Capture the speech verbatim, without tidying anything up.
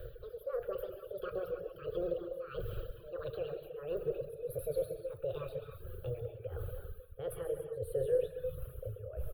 That's how to use the scissors. Enjoy.